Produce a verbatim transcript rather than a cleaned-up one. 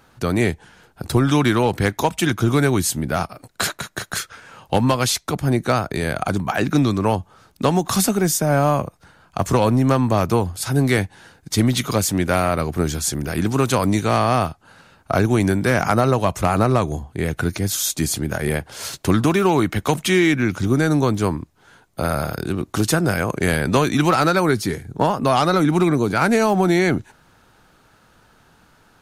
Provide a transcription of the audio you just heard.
더니 돌돌이로 배 껍질을 긁어내고 있습니다. 크크크크. 엄마가 시겁하니까 예, 아주 맑은 눈으로 너무 커서 그랬어요. 앞으로 언니만 봐도 사는 게 재미질 것 같습니다. 라고 보내주셨습니다. 일부러 저 언니가 알고 있는데 안 하려고 앞으로 안 하려고 예 그렇게 했을 수도 있습니다. 예 돌돌이로 배 껍질을 긁어내는 건 좀 아, 그렇지 않나요? 예 너 일부러 안 하려고 그랬지? 어? 너 안 하려고 일부러 그런 거지? 아니에요 어머님.